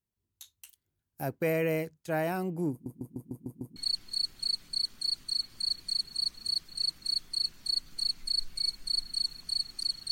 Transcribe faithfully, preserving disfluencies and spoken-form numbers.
Àpẹẹrẹ triangle.